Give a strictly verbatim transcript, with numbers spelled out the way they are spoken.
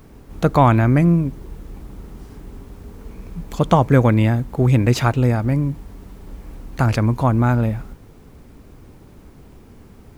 แต่ก่อนนะแม่งเขาตอบเร็วกว่านี้กูเห็นได้ชัดเลยอะแม่งต่างจากเมื่อก่อนมากเลยอะ